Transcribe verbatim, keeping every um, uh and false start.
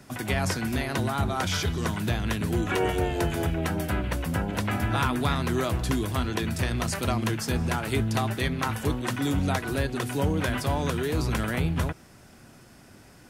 Off the gas and man alive, I shook her on down in overdrive. I wound her up to one hundred ten. My speedometer said that I hit top. Then my foot was glued like lead to the floor. That's all there is, and there ain't no